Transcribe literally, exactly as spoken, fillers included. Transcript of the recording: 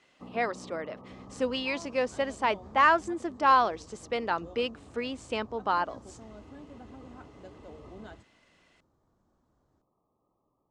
Hair restorative. So we years ago set aside thousands of dollars to spend on big free sample bottles.